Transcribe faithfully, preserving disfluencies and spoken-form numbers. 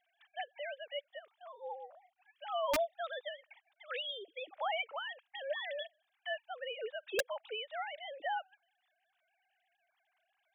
Somebody who's a people pleaser, I'd end up.